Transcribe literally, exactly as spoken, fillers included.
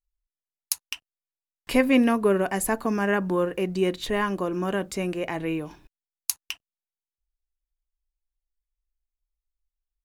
Kevin nogoro asako marabor e dier triangol morotenge ariyo.